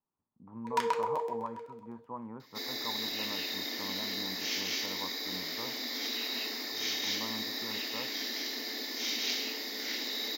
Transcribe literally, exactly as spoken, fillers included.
bundan daha olaysız bir son yarış zaten kabul edilemez. Muhtemelen bir önceki yarışlara baktığımızda bundan önceki yarışlar